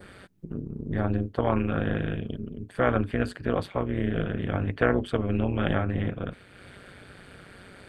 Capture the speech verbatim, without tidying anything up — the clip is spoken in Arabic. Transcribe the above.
يعني طبعا آه، فعلا في ناس كتير أصحابي آه، يعني تعبوا بسبب إن هم يعني